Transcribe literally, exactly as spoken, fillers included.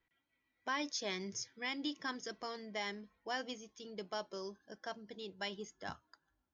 By chance, Randy comes upon them while visiting the bubble, accompanied by his dog.